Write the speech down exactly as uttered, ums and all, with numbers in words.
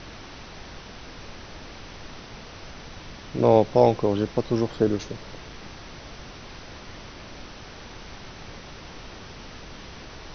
Non, pas encore, j'ai pas toujours fait le choix.